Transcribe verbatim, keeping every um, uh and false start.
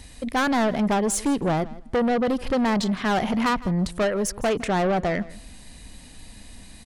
He'd gone out and got his feet wet, though nobody could imagine how it had happened, for it was quite dry weather.